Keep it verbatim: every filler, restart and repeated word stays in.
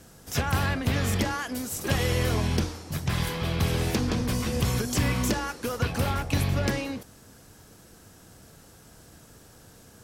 Time has gotten stale. The tick-tock of the clock is